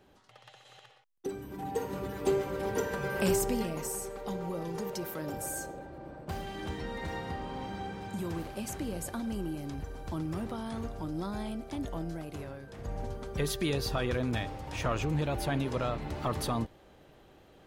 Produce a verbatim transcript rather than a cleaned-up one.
S B S, a world of difference. You're with S B S Armenian on mobile, online and on radio. S B S հայերենն է, շարժուն հեռացայինի վրա, Արցան։